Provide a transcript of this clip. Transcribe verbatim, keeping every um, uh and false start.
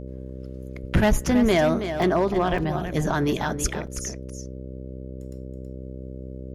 Preston Mill, an old watermill, is on the outskirts.